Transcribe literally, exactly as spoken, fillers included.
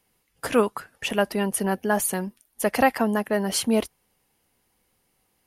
Kruk, przelatujący nad lasem, zakrakał nagle na śmierć